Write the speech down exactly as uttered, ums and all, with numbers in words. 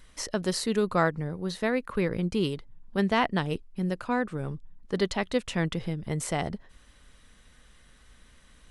of the pseudo-gardener was very queer indeed when that night, in the card room, the detective turned to him and said,